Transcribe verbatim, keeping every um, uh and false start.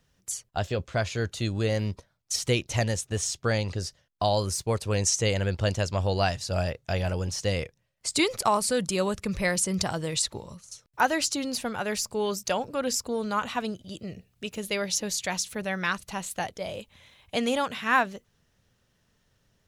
I feel pressure to win state tennis this spring because all the sports are winning state, and I've been playing tennis my whole life, so I, I got to win state. Students also deal with comparison to other schools. Other students from other schools don't go to school not having eaten because they were so stressed for their math test that day, and they don't have